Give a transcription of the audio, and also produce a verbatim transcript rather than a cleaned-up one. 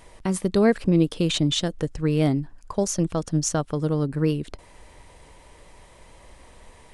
As the door of communication shut the three in, Coulson felt himself a little aggrieved.